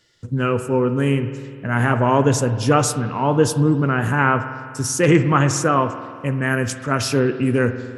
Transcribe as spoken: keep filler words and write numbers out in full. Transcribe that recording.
with no forward lean. And I have all this adjustment, all this movement I have to save myself and manage pressure either